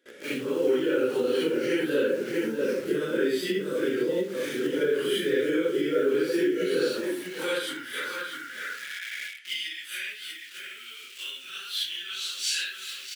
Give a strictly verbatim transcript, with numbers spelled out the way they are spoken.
Puis bon, il y a la fondation de Gémenac. Il y en a ici, dans les grands, il va être supérieur et il va le rester jusqu'à ça.